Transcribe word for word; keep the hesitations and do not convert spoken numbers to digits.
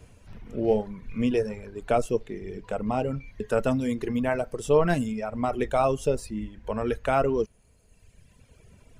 Hubo miles de, de casos que, que armaron, tratando de incriminar a las personas y armarle causas y ponerles cargos.